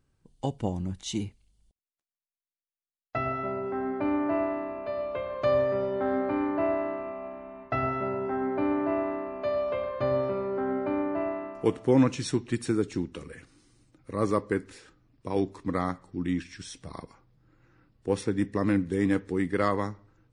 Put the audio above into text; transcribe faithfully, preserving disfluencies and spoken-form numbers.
o ponoći. Od ponoći su ptice začutale. Razapet pauk mrak u lišću spava. Posljednji plamen bdenja poigrava,